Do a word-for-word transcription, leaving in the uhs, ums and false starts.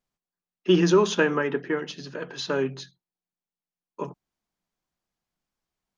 He has also made appearances of episodes of